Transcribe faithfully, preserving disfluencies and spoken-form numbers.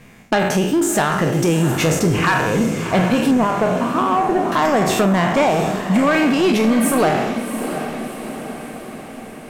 By taking stock of the day you've just inhabited and picking out the positive highlights from that day, you're engaging in select